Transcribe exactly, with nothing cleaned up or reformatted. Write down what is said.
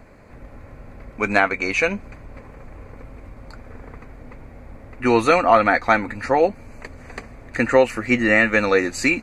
with navigation, dual zone automatic climate control, controls for heated and ventilated seats,